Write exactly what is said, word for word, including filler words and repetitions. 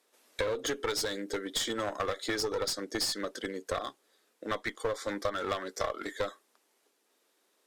È oggi presente vicino alla chiesa della Santissima Trinità una piccola fontanella metallica.